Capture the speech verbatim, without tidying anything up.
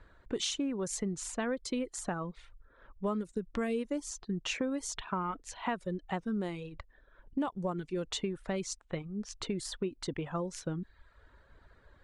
but she was sincerity itself, one of the bravest and truest hearts heaven ever made, not one of your two-faced things, too sweet to be wholesome.